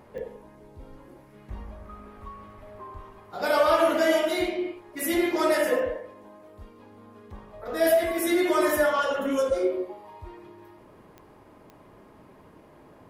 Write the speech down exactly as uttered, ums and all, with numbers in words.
अगर आवाज उठ गई होगी किसी भी कोने से, प्रदेश के किसी भी कोने से आवाज उठी होती